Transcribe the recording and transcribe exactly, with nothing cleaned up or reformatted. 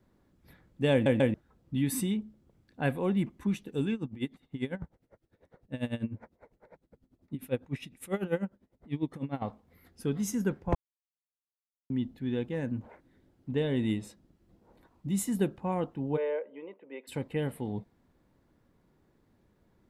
There, there. Do you see? I've already pushed a little bit here, and if I push it further, it will come out. So this is the part. Let me do it again. There it is. This is the part where you need to be extra careful.